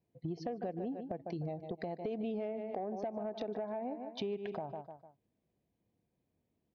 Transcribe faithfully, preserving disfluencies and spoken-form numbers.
भीषण गर्मी पड़ती है। तो कहते भी हैं कौन सा माह चल रहा है, जेठ का।